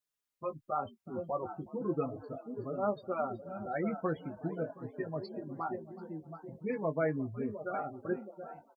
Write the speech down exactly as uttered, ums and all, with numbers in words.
fantástico para o futuro da nossa a infraestrutura que temos que mais. O clima vai nos deixar